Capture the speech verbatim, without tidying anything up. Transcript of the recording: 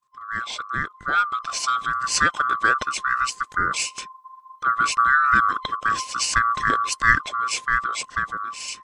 Recently, a primate deciding the second event as well as the first. There was no limit, at least this seemed to understand to his father's cleverness.